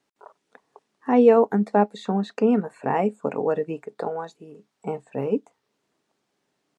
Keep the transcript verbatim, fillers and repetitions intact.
Ha jo in twapersoans keamer frij foar oare wike tongersdei en freed?